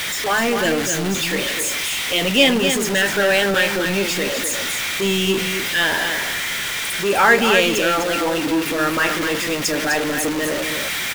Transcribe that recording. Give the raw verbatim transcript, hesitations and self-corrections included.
supply those nutrients. And again, this is macro and micronutrients. The uh, the R D As are only going to be for our micronutrients or vitamins and minerals.